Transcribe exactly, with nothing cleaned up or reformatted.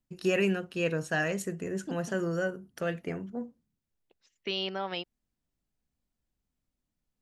quiero y no quiero, ¿sabes? Si tienes como esa duda todo el tiempo. Sí, no, me